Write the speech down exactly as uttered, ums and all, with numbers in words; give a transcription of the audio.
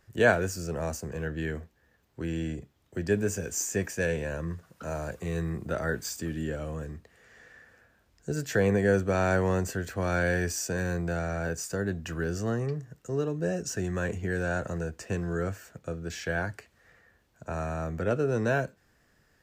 Yeah, this was an awesome interview. We we did this at six a.m. Uh, in the art studio, and there's a train that goes by once or twice, and uh, it started drizzling a little bit, so you might hear that on the tin roof of the shack. Uh, but other than that,